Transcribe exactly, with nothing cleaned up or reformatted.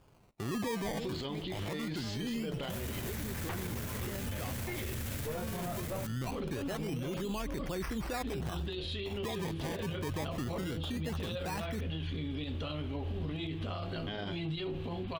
Confusão que fez esse detalhe. Every major marketplace in shopping. Inventaram que eu corri e tal, né? Vendia o pão pra